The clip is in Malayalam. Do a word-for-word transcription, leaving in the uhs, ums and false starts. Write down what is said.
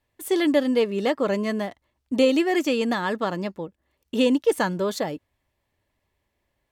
സിലിണ്ടറിൻറെ വില കുറഞ്ഞെന്ന് ഡെലിവറി ചെയ്യുന്ന ആൾ പറഞ്ഞപ്പോൾ എനിക്ക് സന്തോഷായി.